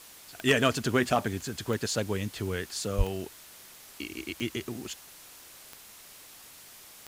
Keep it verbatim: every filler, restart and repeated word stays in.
Yeah, no, it's, it's a great topic. It's, it's great to segue into it. So it, it, it was